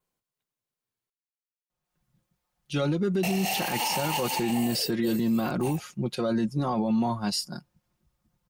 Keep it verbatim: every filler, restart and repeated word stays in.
جالبه بدونید که اکثر قاتلین سریالی معروف متولدین آبان ماه هستن.